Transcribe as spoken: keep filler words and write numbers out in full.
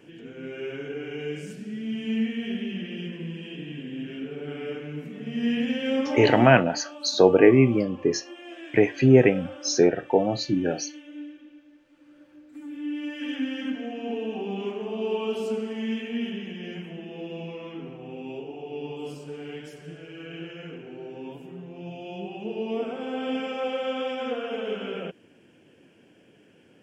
Hermanas sobrevivientes prefieren ser conocidas.